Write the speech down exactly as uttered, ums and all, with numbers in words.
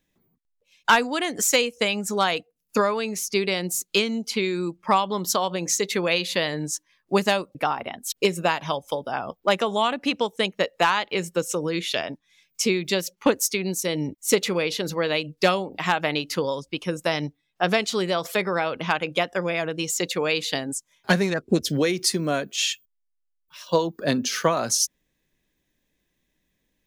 I wouldn't say things like throwing students into problem-solving situations without guidance. Is that helpful, though? Like, a lot of people think that that is the solution, to just put students in situations where they don't have any tools, because then eventually they'll figure out how to get their way out of these situations. I think that puts way too much hope and trust